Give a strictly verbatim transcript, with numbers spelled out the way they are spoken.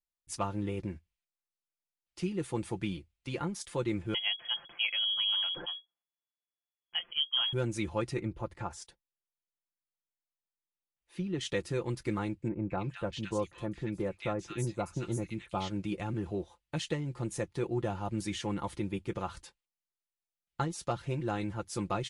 Warenläden. Telefonphobie, die Angst vor dem Hören. Hören Sie heute im Podcast. Viele Städte und Gemeinden in Darmstadt-Dieburg krempeln derzeit in Sachen Energiesparen die Ärmel hoch, erstellen Konzepte oder haben sie schon auf den Weg gebracht. Alsbach-Hähnlein hat zum Beispiel